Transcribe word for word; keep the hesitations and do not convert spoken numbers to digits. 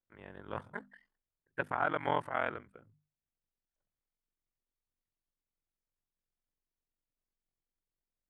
يعني اللي هو انت في عالم وهو في عالم، فاهم.